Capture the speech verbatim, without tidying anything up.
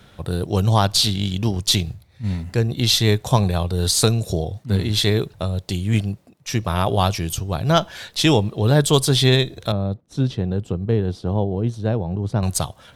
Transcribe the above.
的文化记忆路径，嗯，跟一些矿寮的生活的一些呃底蕴去把它挖掘出来。那其实我我在做这些呃之前的准备的时候，我一直在网络上找